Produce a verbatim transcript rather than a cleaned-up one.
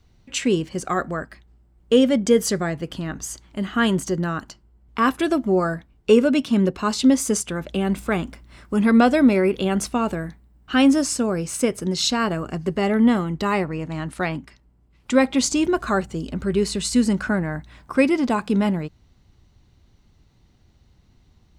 retrieve his artwork. Ava did survive the camps, and Heinz did not. After the war, Ava became the posthumous sister of Anne Frank when her mother married Anne's father. Heinz's story sits in the shadow of the better-known Diary of Anne Frank. Director Steve McCarthy and producer Susan Kerner created a documentary